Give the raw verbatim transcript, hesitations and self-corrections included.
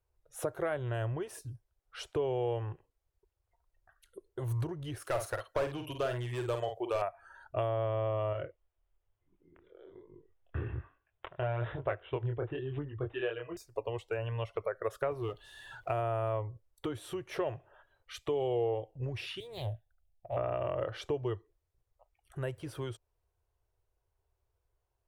сакральная мысль, что в других сказках «пойду туда неведомо куда», э, э, так, чтобы не потеря... вы не потеряли мысль, потому что я немножко так рассказываю. Э, то есть суть в чем? Что мужчине, э, чтобы найти свою